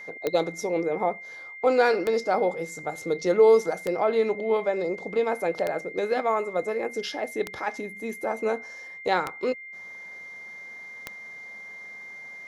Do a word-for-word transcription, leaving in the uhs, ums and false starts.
da bezogen in seinem Haus. Und dann bin ich da hoch. Ich so, was ist mit dir los? Lass den Olli in Ruhe. Wenn du ein Problem hast, dann klär das mit mir selber und so was. So die ganze Scheiße hier, Partys, dies, das, ne? Ja, und